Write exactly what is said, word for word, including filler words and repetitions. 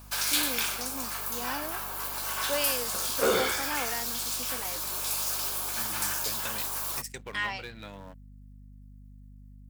Sí, es demasiado. Pues, Propuesta Laboral, no sé si te la he visto. Mm, cuéntame. Es que por A ver, nombres no.